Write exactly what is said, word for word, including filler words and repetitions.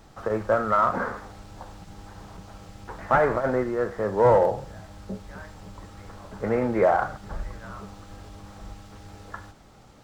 Chaitanya, five hundred years ago in India,